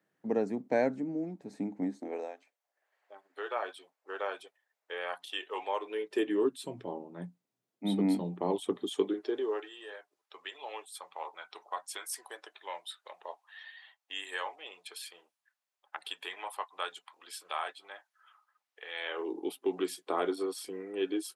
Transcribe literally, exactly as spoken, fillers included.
O Brasil perde muito, assim, com isso, na verdade. É, verdade, verdade. É, aqui, eu moro no interior de São Paulo, né? Uhum. Sou de São Paulo, só que eu sou do interior e é, tô bem longe de São Paulo, né? Tô quatrocentos e cinquenta quilômetros de São Paulo. E realmente, assim, aqui tem uma faculdade de publicidade, né? É, os publicitários, assim, eles